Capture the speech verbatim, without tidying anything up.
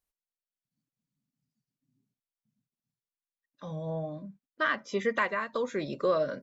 哦，那其实大家都是一个